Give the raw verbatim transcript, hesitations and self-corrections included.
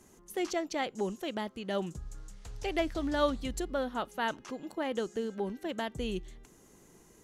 xây trang trại bốn phẩy ba tỷ đồng. Cách đây không lâu, YouTuber họ Phạm cũng khoe đầu tư bốn phẩy ba tỷ